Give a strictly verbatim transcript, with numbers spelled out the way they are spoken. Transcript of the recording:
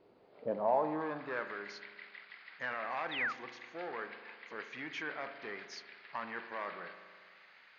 in all your endeavors, and our audience looks forward for future updates on your progress.